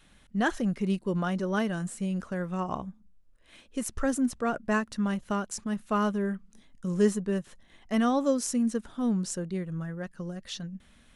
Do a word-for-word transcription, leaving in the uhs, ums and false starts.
Nothing could equal my delight on seeing Clerval. His presence brought back to my thoughts my father, Elizabeth, and all those scenes of home so dear to my recollection.